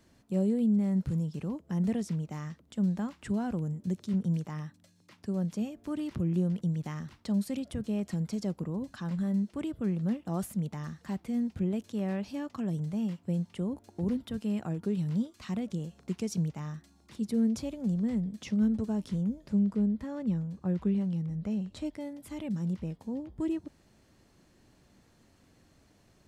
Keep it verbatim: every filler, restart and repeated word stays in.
여유 있는 분위기로 만들어집니다. 좀 더 조화로운 느낌입니다. 두 번째, 뿌리 볼륨입니다. 정수리 쪽에 전체적으로 강한 뿌리 볼륨을 넣었습니다. 같은 블랙 계열 헤어 컬러인데 왼쪽, 오른쪽의 얼굴형이 다르게 느껴집니다. 기존 체릭님은 중안부가 긴 둥근 타원형 얼굴형이었는데 최근 살을 많이 빼고 뿌리